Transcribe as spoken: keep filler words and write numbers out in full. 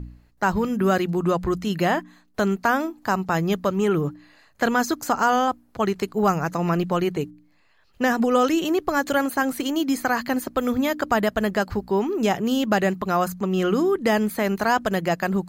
tahun dua ribu dua puluh tiga tentang kampanye pemilu, termasuk soal politik uang atau money politik. Nah, Bu Loli, ini pengaturan sanksi ini diserahkan sepenuhnya kepada penegak hukum, yakni Badan Pengawas Pemilu dan Sentra Penegakan Hukum